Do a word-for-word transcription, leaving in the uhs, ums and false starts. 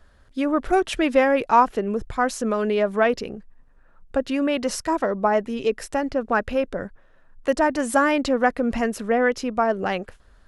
You reproach me very often with parsimony of writing, but you may discover by the extent of my paper that I design to recompense rarity by length.